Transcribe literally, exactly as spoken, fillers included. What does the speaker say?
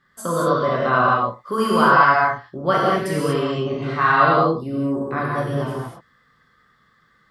A little bit about who you are, what you're doing, and how you are living a